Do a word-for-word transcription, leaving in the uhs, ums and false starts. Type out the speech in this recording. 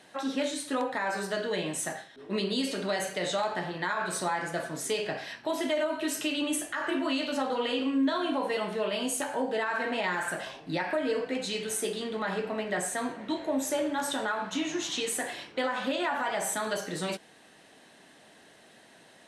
que registrou casos da doença. O ministro do S T J, Reinaldo Soares da Fonseca, considerou que os crimes atribuídos ao doleiro não envolveram violência ou grave ameaça e acolheu o pedido seguindo uma recomendação do Conselho Nacional de Justiça pela reavaliação das prisões